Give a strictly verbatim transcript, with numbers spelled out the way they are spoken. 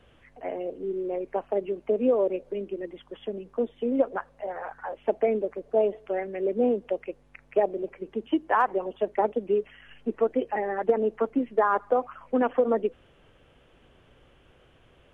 eh, il, i passaggi ulteriori, quindi la discussione in Consiglio, ma eh, sapendo che questo è un elemento che, che ha delle criticità, abbiamo cercato di ipote- eh, abbiamo ipotizzato una forma di